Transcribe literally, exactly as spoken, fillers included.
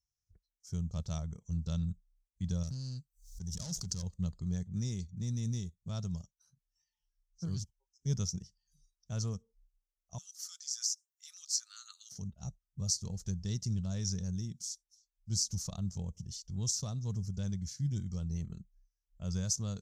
für ein paar Tage und dann wieder hm. bin ich aufgetaucht und habe gemerkt, nee, nee, nee, nee, warte mal. So hm. funktioniert das nicht. Also auch für dieses emotionale Auf und Ab, was du auf der Dating-Reise erlebst, bist du verantwortlich. Du musst Verantwortung für deine Gefühle übernehmen. Also erstmal